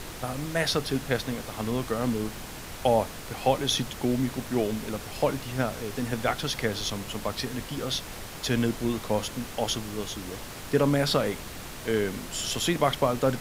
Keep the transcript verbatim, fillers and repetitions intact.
Der er masser af tilpasninger, der har noget at gøre med at beholde sit gode mikrobiom, eller beholde de her, den her værktøjskasse, som, som bakterierne giver os til at nedbryde kosten, osv. osv. Det er der masser af. Så set i bakspejlet, der er det